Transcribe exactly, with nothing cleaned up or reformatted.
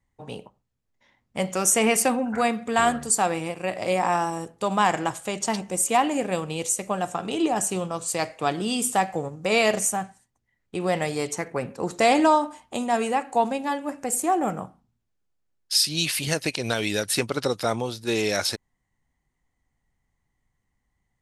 conmigo. Entonces eso es un buen plan, tú sabes, re- eh, a tomar las fechas especiales y reunirse con la familia, así uno se actualiza, conversa y bueno, y echa cuento. ¿Ustedes lo, en Navidad comen algo especial o no? Sí, fíjate que en Navidad siempre tratamos de hacer